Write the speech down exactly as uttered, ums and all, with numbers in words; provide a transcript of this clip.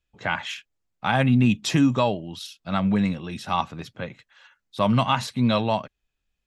cash. I only need two goals and I'm winning at least half of this pick. So I'm not asking a lot